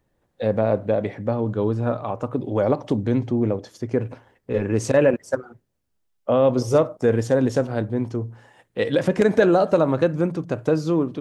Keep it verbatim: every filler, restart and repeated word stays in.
آه، بقى بقى بيحبها واتجوزها اعتقد، وعلاقته ببنته لو تفتكر الرساله اللي سابها. اه بالظبط، الرساله اللي سابها لبنته. آه، لا، فاكر انت اللقطه لما كانت بنته بتبتزه